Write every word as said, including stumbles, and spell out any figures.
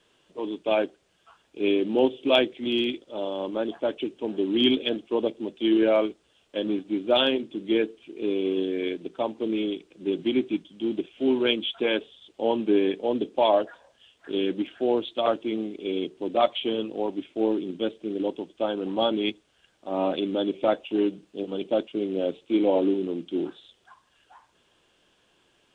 prototype, uh, most likely uh, manufactured from the real end product material, and is designed to get uh, the company the ability to do the full range tests on the on the part uh, before starting uh, production or before investing a lot of time and money uh, in manufactured, uh, manufacturing uh, steel or aluminum tools.